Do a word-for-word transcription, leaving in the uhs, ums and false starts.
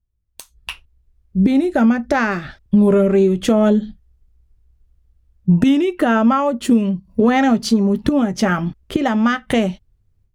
Binika matar ngute oringo col binika ma ocung wene ocimo tung acam ki lamake.